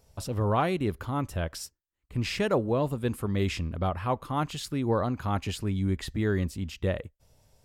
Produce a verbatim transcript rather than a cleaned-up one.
a variety of contexts can shed a wealth of information about how consciously or unconsciously you experience each day.